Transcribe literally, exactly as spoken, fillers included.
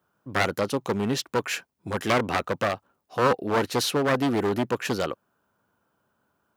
भारताचो कम्युनिस्ट पक्ष म्हटल्यार भाजपा हो वर्चस्ववादी विरोधी पक्ष जालो.